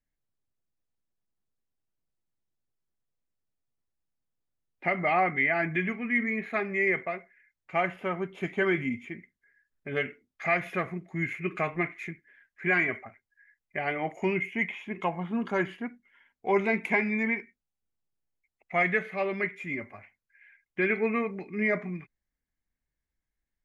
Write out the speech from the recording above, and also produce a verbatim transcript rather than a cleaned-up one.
Tabii abi, yani dedikoduyu bir insan niye yapar? Karşı tarafı çekemediği için ya da karşı tarafın kuyusunu kazmak için filan yapar. Yani o konuştuğu kişinin kafasını karıştırıp oradan kendine bir fayda sağlamak için yapar. Dedikodu bunu yapın.